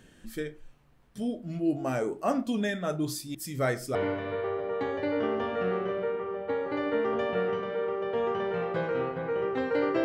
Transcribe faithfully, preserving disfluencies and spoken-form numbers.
Fait pour moment yo, on tourne dans dossier T-Vice là.